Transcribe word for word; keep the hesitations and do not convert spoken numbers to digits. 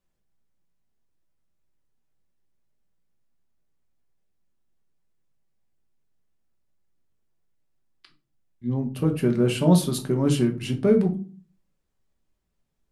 Donc toi, tu as de la chance parce que moi, j'ai j'ai pas eu beaucoup.